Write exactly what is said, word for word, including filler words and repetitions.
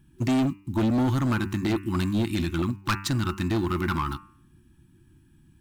ഇന്ത്യയും ഗുൽമോഹർ മരത്തിന്റെ ഉണങ്ങിയ ഇലകളും പച്ച നിറത്തിന്റെ ഉറവിടമാണ്.